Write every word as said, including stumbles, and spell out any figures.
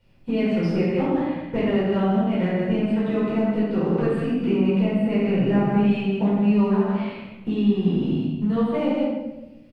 Pienso, ¿cierto? Pero de todas maneras pienso yo que ante todo, pues sí, tiene que ser la fe con Dios y no sé,